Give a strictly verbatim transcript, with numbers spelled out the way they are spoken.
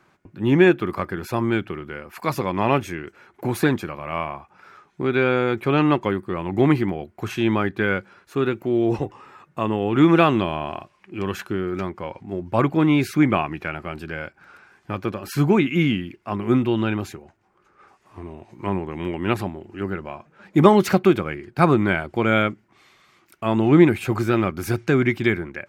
にメートルかけるさんメートルで深さがななじゅうごセンチだから、それで去年なんかよくあのゴミ紐を腰に巻いて、それでこうあのルームランナーよろしくなんかもうバルコニースイマーみたいな感じでやってた。すごいいいあの運動になりますよ。あのなのでもう皆さんもよければ今のうち買っといた方がいい。多分ねこれあの海の日直前なんで絶対売り切れるんで。